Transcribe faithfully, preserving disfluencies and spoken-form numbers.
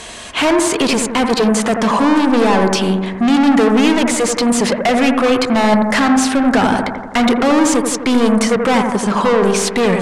Hence it is evident that the holy reality, meaning the real existence of every great man, comes from God, and owes its being to the breath of the Holy Spirit.